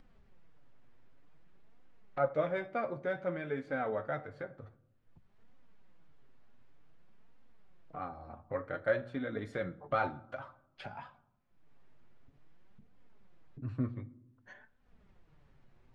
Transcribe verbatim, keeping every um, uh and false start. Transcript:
A todas estas, ustedes también le dicen aguacate, ¿cierto? Ah, porque acá en Chile le dicen palta. Cha.